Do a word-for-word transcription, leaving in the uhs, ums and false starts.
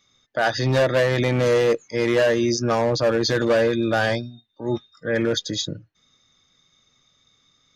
Passenger rail in the area is now serviced by Lynbrook railway station.